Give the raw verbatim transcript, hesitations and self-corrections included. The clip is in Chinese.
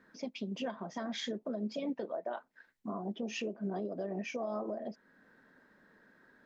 一些品质好像是不能兼得的，嗯、呃，就是可能有的人说我